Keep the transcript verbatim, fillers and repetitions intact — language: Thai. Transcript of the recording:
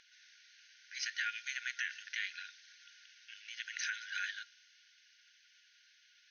พี่สัญญาว่าพี่จะไม่แตะรถแกอีกแล้วนี่จะเป็นครั้งสุดท้ายแล้ว